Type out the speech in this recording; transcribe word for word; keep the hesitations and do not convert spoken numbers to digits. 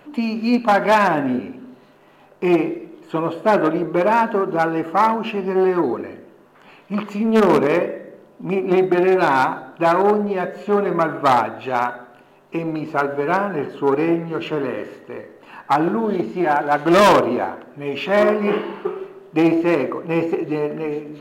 tutti i pagani e sono stato liberato dalle fauci del leone. Il Signore mi libererà da ogni azione malvagia e mi salverà nel suo regno celeste. A Lui sia la gloria nei cieli dei secoli, nei, nei, nei,